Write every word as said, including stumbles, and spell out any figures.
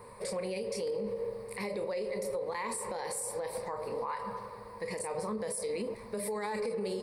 twenty eighteen, I had to wait until the last bus left the parking lot because I was on bus duty before I could meet